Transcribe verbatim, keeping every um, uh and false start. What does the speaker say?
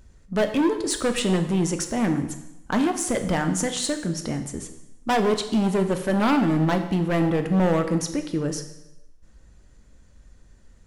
But in the description of these experiments, I have set down such circumstances, by which either the phenomenon might be rendered more conspicuous,